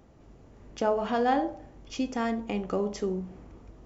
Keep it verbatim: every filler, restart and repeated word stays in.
Jawaharlal Chetan and Gouthu